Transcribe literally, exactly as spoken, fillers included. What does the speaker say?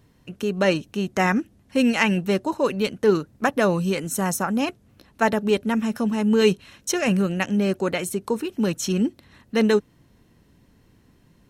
kỳ bảy, kỳ tám, hình ảnh về Quốc hội điện tử bắt đầu hiện ra rõ nét. Và đặc biệt năm hai không hai không, trước ảnh hưởng nặng nề của đại dịch cô vít mười chín, lần đầu